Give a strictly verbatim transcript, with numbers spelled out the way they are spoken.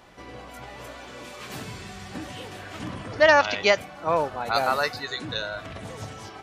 It's better off to get. Oh my god. I, I like using the